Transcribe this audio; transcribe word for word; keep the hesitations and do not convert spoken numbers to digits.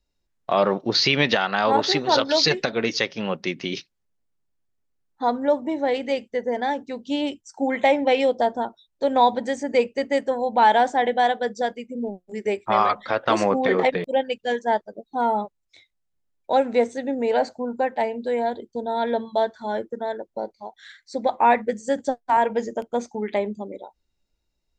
और उसी में जाना है, और हाँ, उसी फिर में हम लोग सबसे भी तगड़ी चेकिंग होती थी। हम लोग भी वही देखते थे ना, क्योंकि स्कूल टाइम वही होता था। तो नौ बजे से देखते थे तो वो बारह साढ़े बारह बज जाती थी मूवी देखने में। हाँ, खत्म तो होते स्कूल टाइम होते। पूरा निकल जाता था। हाँ। और वैसे भी मेरा स्कूल का टाइम तो यार इतना लंबा था, इतना लंबा था। सुबह आठ बजे से चार बजे तक का स्कूल टाइम था मेरा।